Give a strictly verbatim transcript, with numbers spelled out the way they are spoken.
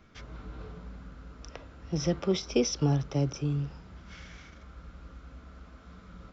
запусти смарт один